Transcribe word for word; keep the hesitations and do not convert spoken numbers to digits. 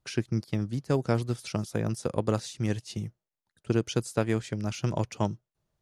Krzyknikiem witał każdy wstrząsający obraz śmierci, który przedstawiał się naszym oczom.